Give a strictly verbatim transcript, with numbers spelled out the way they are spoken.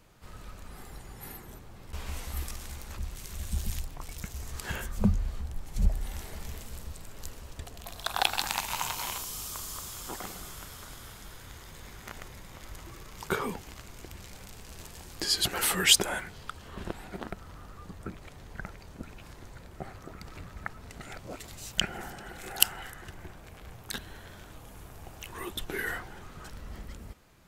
Cool. This is my first time. Root beer.